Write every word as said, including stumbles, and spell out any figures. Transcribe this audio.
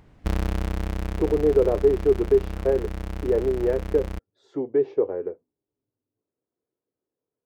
Tourné dans la région de Becherel et à Mignac, sous Becherel.